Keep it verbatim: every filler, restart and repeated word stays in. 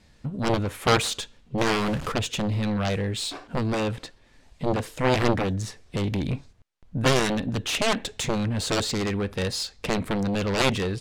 one of the first known Christian hymn writers who lived in the three hundreds A D. Then, the chant tune associated with this came from the Middle Ages,